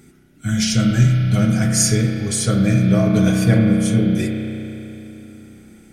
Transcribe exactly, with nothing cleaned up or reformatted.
Un chemin donne accès au sommet lors de la fermeture des '.